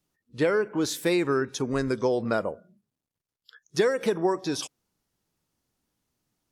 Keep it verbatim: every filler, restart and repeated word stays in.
Derek was favored to win the gold medal. Derek had worked his